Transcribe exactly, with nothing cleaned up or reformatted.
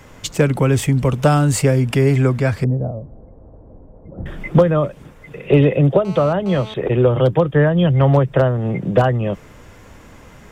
¿Cuál es su importancia y qué es lo que ha generado? Bueno, en cuanto a daños, los reportes de daños no muestran daños